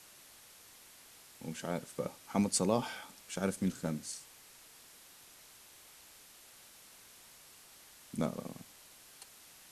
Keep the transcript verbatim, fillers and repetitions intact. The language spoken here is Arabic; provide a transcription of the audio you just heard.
ومش عارف بقى محمد صلاح، مش عارف مين الخامس. لا لا.